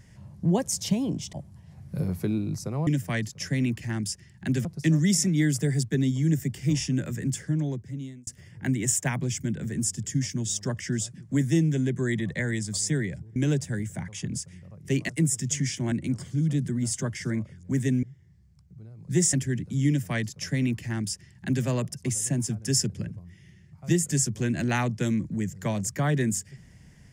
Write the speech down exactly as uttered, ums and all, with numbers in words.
What's changed? Unified training camps, and in recent years there has been a unification of internal opinions and the establishment of institutional structures within the liberated areas of Syria. Military factions, they institutionalized and included the restructuring within. This entered unified training camps and developed a sense of discipline. This discipline allowed them, with God's guidance,